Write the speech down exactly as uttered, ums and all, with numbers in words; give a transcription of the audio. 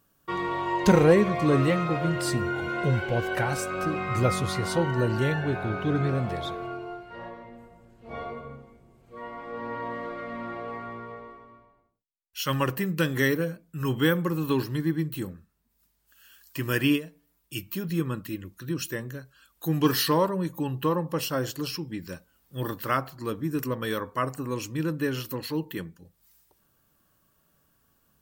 Terreiro de la Língua vinte e cinco, um podcast da Associação de la Língua e Cultura Mirandesa. São Martinho de Angueira, novembro de dois mil e vinte e um. Tia Maria e tio Diamantino, que Deus tenha, conversaram e contaram passagens da sua vida, um retrato da vida da maior parte dos mirandeses do seu tempo.